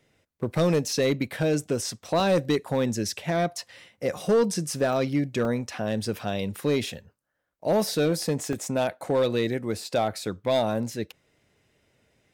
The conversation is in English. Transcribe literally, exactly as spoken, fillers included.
Proponents say because the supply of Bitcoins is capped, it holds its value during times of high inflation. Also, since it's not correlated with stocks or bonds, it